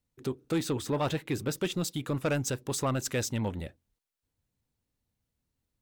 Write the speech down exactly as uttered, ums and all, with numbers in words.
To, to jsou slova Řehky z bezpečnostní konference v poslanecké sněmovně.